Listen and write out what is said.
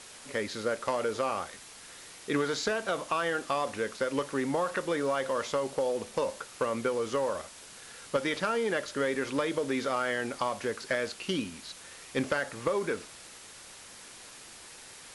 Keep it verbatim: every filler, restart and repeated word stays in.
cases that caught his eye. It was a set of iron objects that looked remarkably like our so-called hook from Bilazora. But the Italian excavators labeled these iron objects as keys. In fact, votive